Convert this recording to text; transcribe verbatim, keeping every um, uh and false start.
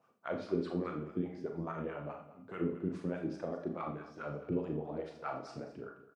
actually, it's one of the things that my uh, good, good friends talked about is uh, building a lifestyle semester.